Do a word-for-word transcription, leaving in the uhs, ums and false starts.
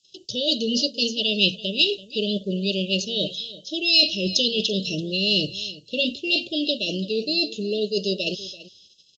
더 능숙한 사람이 있다면 그런 공유를 해서 서로의 발전을 좀 갖는 그런 플랫폼도 만들고 블로그도 만들고